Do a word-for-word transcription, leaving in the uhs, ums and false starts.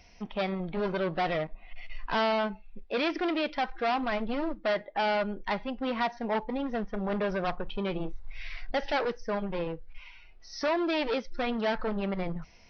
can do a little better. Uh, it is going to be a tough draw, mind you, but um, I think we have some openings and some windows of opportunities. Let's start with Somdev. Somdev is playing Jarkko Nieminen,